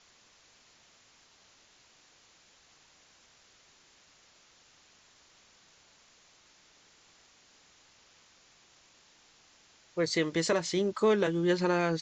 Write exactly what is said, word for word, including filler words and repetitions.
Pues si empieza a las cinco, la lluvia es a las